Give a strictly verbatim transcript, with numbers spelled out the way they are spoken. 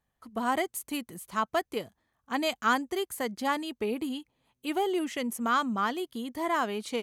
ભારત સ્થિત સ્થાપત્ય અને આંતરિક સજ્જાની પેઢી ઇવોલ્યુશન્સમાં માલિકી ધરાવે છે.